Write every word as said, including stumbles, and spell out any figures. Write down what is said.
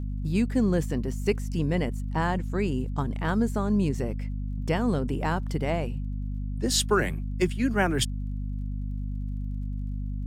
You can listen to sixty minutes ad-free on Amazon Music. Download the app today. This spring, if you'd rather